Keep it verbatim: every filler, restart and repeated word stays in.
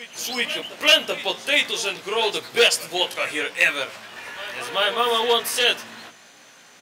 Sweet plant the potatoes and grow the best vodka here ever. As my mama once said,